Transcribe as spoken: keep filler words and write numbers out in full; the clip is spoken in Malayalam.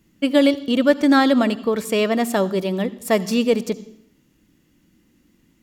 കളിൽ ഇരുപത്തിനാല് മണിക്കൂർ സേവന സൗകര്യങ്ങൾ സജ്ജീകരിച്ചിട്ടുണ്ട്.